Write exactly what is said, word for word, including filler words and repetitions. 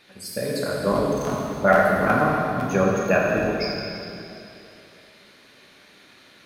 The states are Donald Trump, Barack Obama, and George W. Bush.